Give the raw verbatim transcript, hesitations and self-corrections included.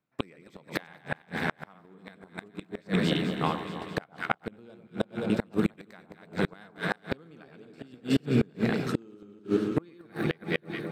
เปลี่ยนประสบการณ์ความรู้ในการทำธุรกิจแบบอาชีพเนาะกับเพื่อนๆเพื่อนที่ทำธุรกิจด้วยกันคือว่าไม่มีหลายเรื่องที่